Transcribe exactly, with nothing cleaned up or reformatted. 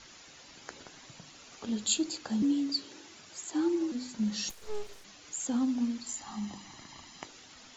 включить комедию самую смешную самую самую